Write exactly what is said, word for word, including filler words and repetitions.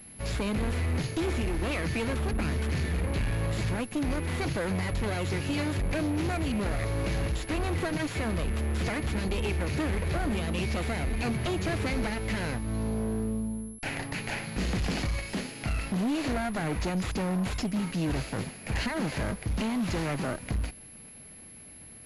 Sandals, easy to wear feelers slip-ons. Striking look zipper naturalizer heels, and many more. Spring and Summer Soulmates starts Monday, April third, only on H S N and H S N dot com. We love our gemstones to be beautiful, colorful, and durable.